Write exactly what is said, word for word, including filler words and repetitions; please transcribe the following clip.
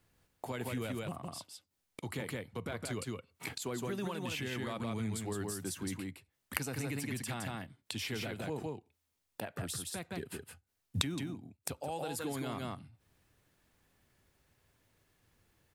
quite a quite few, few F-bombs. Okay, okay, but back, but back to, to it. it. So I so really I wanted, wanted to share, share Robin, Robin Williams' words, words this week, week because I think, I think it's, it's a good time, time to share, share that, that quote, that perspective, perspective due, due to all, to all that is going, going on. on